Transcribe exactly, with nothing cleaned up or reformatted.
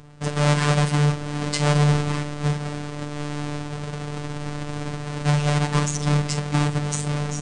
May I ask you to be those things?